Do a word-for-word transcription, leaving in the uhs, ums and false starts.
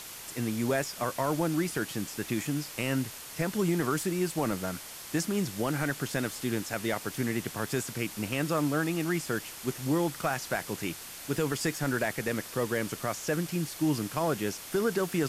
in the U S are R one research institutions, and Temple University is one of them. This means one hundred percent of students have the opportunity to participate in hands-on learning and research with world-class faculty. With over six hundred academic programs across seventeen schools and colleges, Philadelphia's